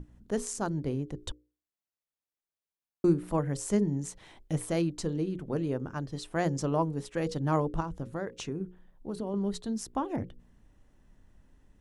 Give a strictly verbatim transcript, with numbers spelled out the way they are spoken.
This Sunday, the who for her sins essayed to lead William and his friends along the straight and narrow path of virtue, was almost inspired.